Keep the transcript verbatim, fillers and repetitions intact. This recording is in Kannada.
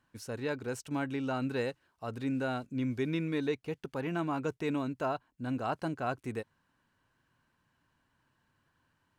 ನೀವ್ ಸರ್ಯಾಗ್ ರೆಸ್ಟ್ ಮಾಡ್ಲಿಲ್ಲ ಅಂದ್ರೆ ಅದ್ರಿಂದ ನಿಮ್ ಬೆನ್ನಿನ್ಮೇಲೆ ಕೆಟ್ಟ್ ಪರಿಣಾಮ ಆಗತ್ತೇನೋ ಅಂತ ನಂಗ್ ಆತಂಕ ಆಗ್ತಿದೆ.